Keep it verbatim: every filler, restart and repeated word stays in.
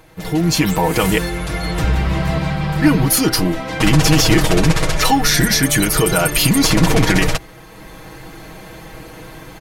通信保障链。任务自主、灵机协同、超实时决策的平行控制链。